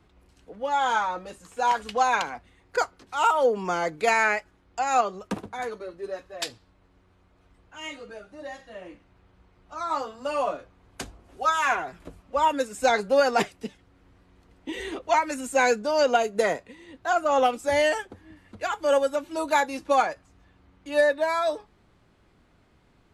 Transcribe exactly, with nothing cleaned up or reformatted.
Why, Mister Socks? Why? Come, oh my God. Oh, I ain't gonna be able to do that thing. I ain't gonna be able to do that thing. Oh Lord. Why? Why Mister Socks do it like that? Why Mister Socks do it like that? That's all I'm saying. Y'all thought it was a fluke out these parts. You know?